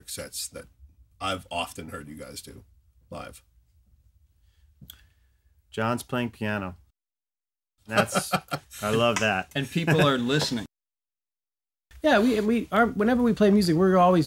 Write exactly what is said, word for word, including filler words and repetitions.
sets that I've often heard you guys do live? John's playing piano. That's I love that. And people are listening. Yeah, we we are whenever we play music, we're always